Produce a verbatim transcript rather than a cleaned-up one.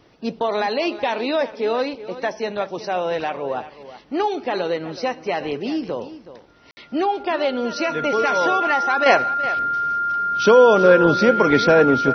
Y por la ley Carrió es que hoy está siendo acusado de la Rúa. Nunca lo denunciaste a debido. Nunca denunciaste esas obras. A ver. Yo lo denuncié porque ya denunció